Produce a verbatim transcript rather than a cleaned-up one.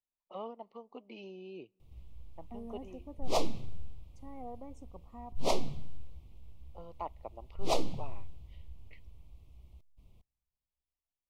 เออน้ำผึ้งก็ดีน้ำเออผึ้งก็ดีแล้วเจ๊ก็จะใช่แล้วได้สุขภาพด้วยเออตัดกับน้ำผึ้งดีกว่า